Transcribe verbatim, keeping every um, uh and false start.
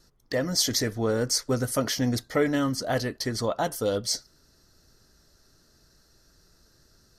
Demonstrative words, whether functioning as pronouns, adjectives, or adverbs.